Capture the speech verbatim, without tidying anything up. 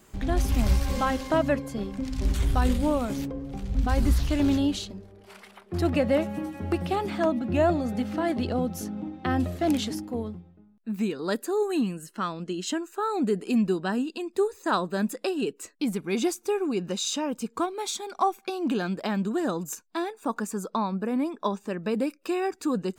Classrooms by poverty, by wars, by discrimination. Together, we can help girls defy the odds and finish school. The Little Wings Foundation, founded in Dubai in two thousand eight, is registered with the Charity Commission of England and Wales and focuses on bringing orthopedic care to the